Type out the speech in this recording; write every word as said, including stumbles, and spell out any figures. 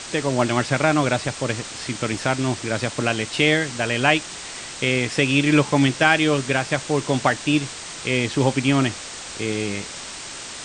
con Waldemar Serrano. Gracias por sintonizarnos, gracias por darle share, darle like, eh, seguir en los comentarios, gracias por compartir eh, sus opiniones. Eh,